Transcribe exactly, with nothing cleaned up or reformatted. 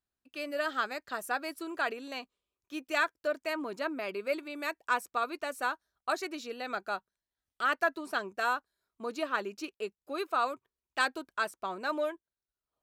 केंद्र हांवें खासा वेंचून काडिल्लें, कित्याक तर तें म्हज्या मेडीवेल विम्यांत आस्पावीत आसा अशें दिशिल्लें म्हाका. आतां तूं सांगता म्हजी हालींची एक्कूय फावट तातूंत आस्पावना म्हूण?